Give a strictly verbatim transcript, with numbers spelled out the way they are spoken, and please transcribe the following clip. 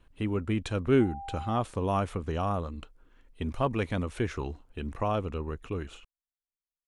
he would be tabooed to half the life of the island, in public and official, in private a recluse.